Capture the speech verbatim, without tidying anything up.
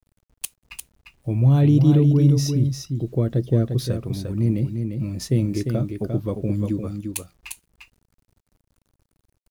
Omwaliiriro gw'ensi gukwata kyakusatu mu bunene mu nsengeka okuva ku njuba.